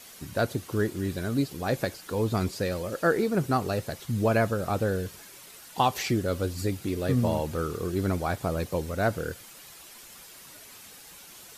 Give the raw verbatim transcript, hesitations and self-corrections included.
That's a great reason. At least LifeX goes on sale, or, or even if not LifeX, whatever other offshoot of a Zigbee light bulb, mm. or, or even a Wi-Fi light bulb, whatever.